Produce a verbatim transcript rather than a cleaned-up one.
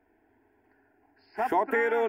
সতেরো